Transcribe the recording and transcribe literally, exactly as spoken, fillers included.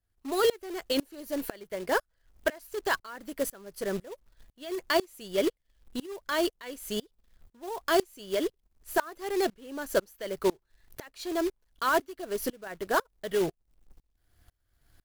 మూలధన ఇన్ఫ్యూజన్ ఫలితంగా ప్రస్తుత ఆర్థిక సంవత్సరంలో ఎన్ఐసిఎల్, యుఐఐసి, ఓఐసిఎల్ సాధారణ బీమా సంస్థలకు తక్షణం ఆర్థిక వెసులుబాటుగా రూ.